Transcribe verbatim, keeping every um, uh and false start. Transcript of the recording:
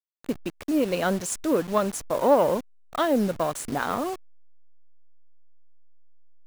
It be clearly understood once for all, I'm the boss now.